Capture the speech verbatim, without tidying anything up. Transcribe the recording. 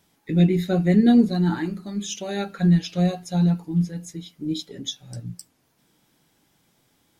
Über die Verwendung seiner Einkommenssteuer kann der Steuerzahler grundsätzlich nicht entscheiden.